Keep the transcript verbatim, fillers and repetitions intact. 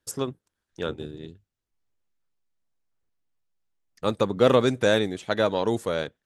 اصلا يعني انت بتجرب انت يعني، مش حاجه معروفه يعني.